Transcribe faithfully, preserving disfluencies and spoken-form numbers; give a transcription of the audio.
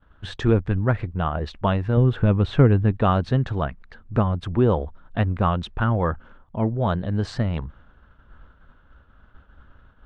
to have been recognized by those who have asserted that God's intellect, God's will, and God's power are one and the same.